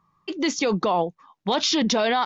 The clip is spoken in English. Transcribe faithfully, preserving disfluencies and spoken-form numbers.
Make this your goal. Watch the donut